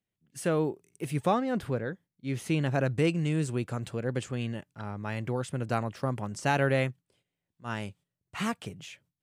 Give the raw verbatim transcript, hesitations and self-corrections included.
so if you follow me on Twitter, you've seen I've had a big news week on Twitter between uh, my endorsement of Donald Trump on Saturday, my package